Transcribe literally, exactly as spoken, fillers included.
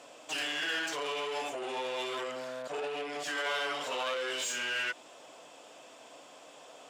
至诚魂，同卷海誓。